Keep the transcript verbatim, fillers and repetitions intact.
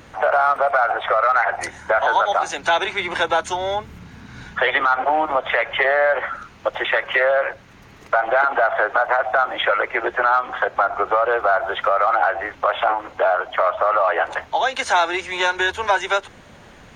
دارم و ورزشکاران عزیز در خدمتم. تبریک میگیم خدمتتون. خیلی ممنون، متشکر متشکر بنده هم در خدمت هستم. انشالله که بتونم خدمتگزار ورزشکاران عزیز باشم در چهار سال آینده. آقا این که تبریک میگن بهتون، وظیفت